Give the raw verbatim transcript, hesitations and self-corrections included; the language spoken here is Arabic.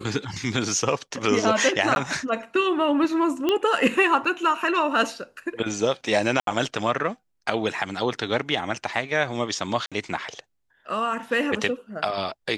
بالظبط يا بالظبط يعني هتطلع أنا- مكتومة ومش مظبوطة يا هتطلع حلوة وهشة. بالظبط يعني انا عملت مره، اول ح- من اول تجاربي عملت حاجه هما بيسموها خلية نحل. اه عارفاها بتبقى بشوفها.